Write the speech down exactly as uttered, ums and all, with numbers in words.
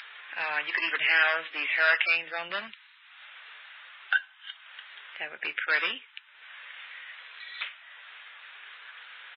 Uh, you could even house these hurricanes on them. That would be pretty.